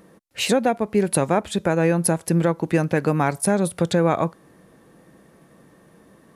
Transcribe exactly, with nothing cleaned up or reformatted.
Środa Popielcowa, przypadająca w tym roku piątego marca, rozpoczęła ok